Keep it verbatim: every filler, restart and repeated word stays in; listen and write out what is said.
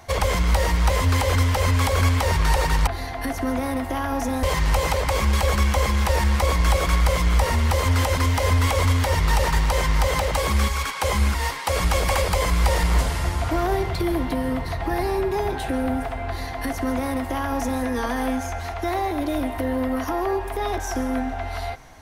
Hurts more than a thousand. What to do when the truth hurts more than a thousand lies? Let it through, I hope that soon